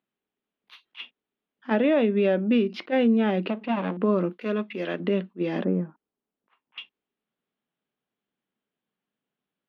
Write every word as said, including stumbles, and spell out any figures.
Aryo i wi abic ka inyai ki apar kelo pyeradek wi aryo.